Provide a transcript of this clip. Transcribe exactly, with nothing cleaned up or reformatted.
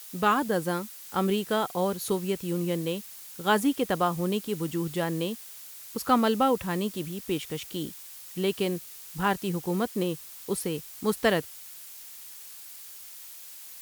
बाद अज़ां अमरीका और Soviet union ने गाज़ी के तबाह होने की वजूह जानने, उसका मलबा उठाने की भी पेशकश की, लेकिन भारतीय हुकूमत ने उसे मुस्तरद